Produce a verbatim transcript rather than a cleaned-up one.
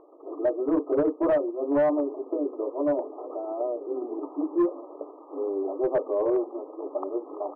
La industria es por ahí, nuevamente este micrófono acá en el municipio, eh, gracias a todos los compañeros.